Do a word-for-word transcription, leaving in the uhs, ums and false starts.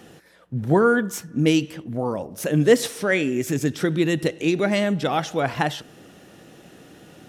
Words make worlds. And this phrase is attributed to Abraham Joshua Heschel.